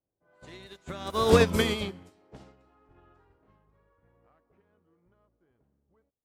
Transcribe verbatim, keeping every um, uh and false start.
See the trouble with me.